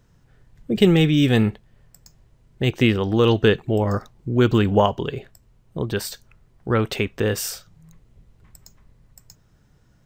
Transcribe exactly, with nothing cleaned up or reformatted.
We can maybe even make these a little bit more wibbly wobbly. We'll just rotate this.